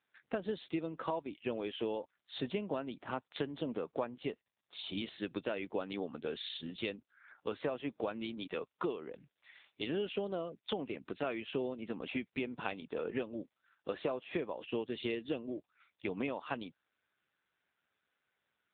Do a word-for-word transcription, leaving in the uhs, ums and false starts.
但是 Stephen Covey 认为说，时间管理它真正的关键其实不在于管理我们的时间，而是要去管理你的个人。也就是说呢，重点不在于说你怎么去编排你的任务，而是要确保说这些任务有没有和你